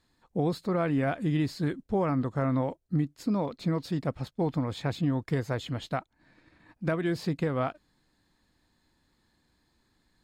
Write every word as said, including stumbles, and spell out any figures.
オーストラリア、イギリス、ポーランドからのみっつの血のついたパスポートの写真を掲載しました。ダブリューシーケー は